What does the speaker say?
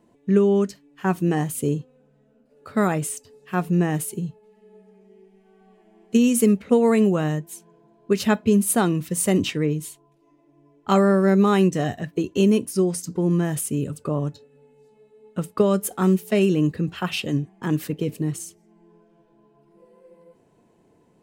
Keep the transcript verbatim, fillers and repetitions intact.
Lord, have mercy. Christ, have mercy. These imploring words, which have been sung for centuries, are a reminder of the inexhaustible mercy of God, of God's unfailing compassion and forgiveness.